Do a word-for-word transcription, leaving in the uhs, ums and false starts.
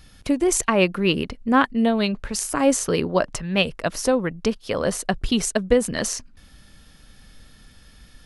To this I agreed, not knowing precisely what to make of so ridiculous a piece of business.